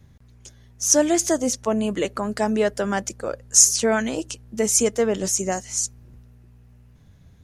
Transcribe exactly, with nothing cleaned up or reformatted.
Solo está disponible con cambio automático S-tronic de siete velocidades.